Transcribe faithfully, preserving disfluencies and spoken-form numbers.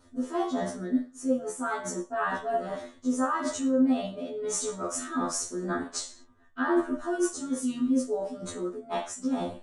The fair gentleman, seeing the signs of bad weather, desired to remain in Mister Rook's house for the night, and proposed to resume his walking tour the next day.